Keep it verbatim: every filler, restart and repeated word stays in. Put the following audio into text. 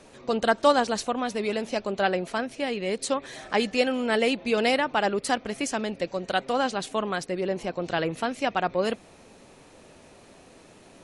contra todas las formas de violencia contra la infancia y, de hecho, ahí tienen una ley pionera para luchar precisamente contra todas las formas de violencia contra la infancia, para poder